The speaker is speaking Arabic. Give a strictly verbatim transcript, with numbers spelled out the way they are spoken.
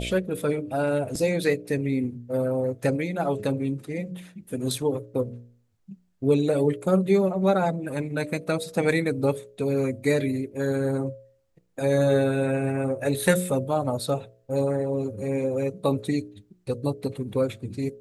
شكله فيبقى زيه زي التمرين، آه تمرينة أو تمرينتين في الأسبوع الطبي. وال- والكارديو عبارة عن إنك أنت مثلا تمارين الضغط، آه، جري، آه، آه، الخفة بمعنى صح، آه، آه، التنطيط، تتنطط وانت واقف كتير.